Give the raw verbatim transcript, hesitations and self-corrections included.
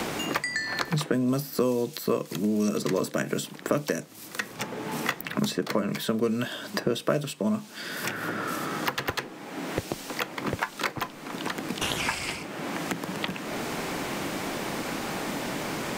Spring methods. Ooh, that was a lot of spiders. Fuck that. What's the point? Because I'm going to a spider spawner.